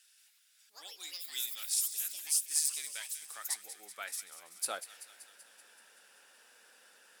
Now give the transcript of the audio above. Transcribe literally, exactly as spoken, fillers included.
what we really must, and this, this is getting back to the crux of what we're basing it on. So,